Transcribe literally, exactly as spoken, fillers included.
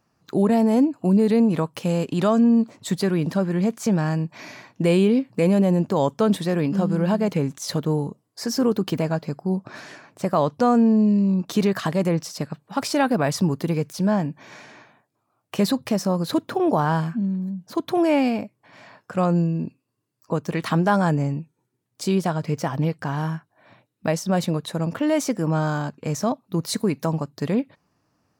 올해는 오늘은 이렇게 이런 주제로 인터뷰를 했지만 내일 내년에는 또 어떤 주제로 인터뷰를 음. 하게 될지 저도 스스로도 기대가 되고 제가 어떤 길을 가게 될지 제가 확실하게 말씀 못 드리겠지만 계속해서 소통과 음. 소통의 그런 것들을 담당하는 지휘자가 되지 않을까. 말씀하신 것처럼 클래식 음악에서 놓치고 있던 것들을